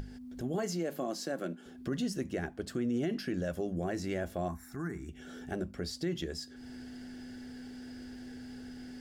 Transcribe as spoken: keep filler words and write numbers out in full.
The Y Z F R seven bridges the gap between the entry-level Y Z F R three and the prestigious